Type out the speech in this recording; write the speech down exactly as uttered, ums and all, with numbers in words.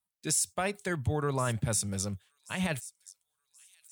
Despite their borderline pessimism, I had